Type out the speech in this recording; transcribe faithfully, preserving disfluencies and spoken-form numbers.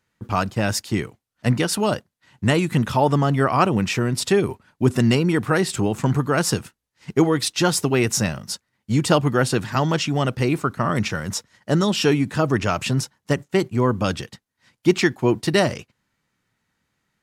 podcast queue. And guess what? Now you can call them on your auto insurance too with the Name Your Price tool from Progressive. It works just the way it sounds. You tell Progressive how much you want to pay for car insurance, and they'll show you coverage options that fit your budget. Get your quote today.